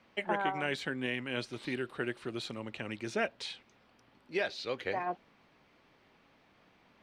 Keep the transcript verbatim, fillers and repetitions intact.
I recognize um, her name as the theater critic for the Sonoma County Gazette. Yes, okay. Yeah.